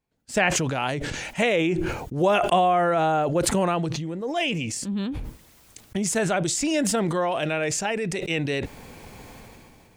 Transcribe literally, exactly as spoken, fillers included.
Satchel guy, hey, what are uh, what's going on with you and the ladies? Mm-hmm. And he says, I was seeing some girl and I decided to end it.